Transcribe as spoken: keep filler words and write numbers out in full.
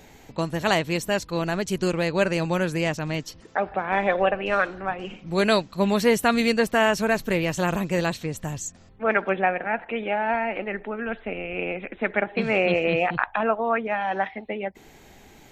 Concejala de Fiestas con Amets Iturbe. Eguerdión, buenos días, Amets. Aupa, eguerdión, bye. Bueno, ¿cómo se están viviendo estas horas previas al arranque de las fiestas? Bueno, pues la verdad que ya en el pueblo se, se percibe algo, ya la gente ya